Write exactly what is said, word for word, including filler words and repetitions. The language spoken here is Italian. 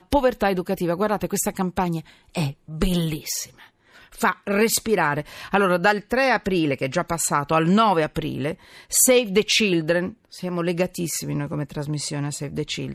povertà educativa. Guardate, questa campagna è bellissima, fa respirare. Allora, dal tre aprile, che è già passato, al nove aprile, Save the Children, siamo legatissimi noi come trasmissione a Save the Children,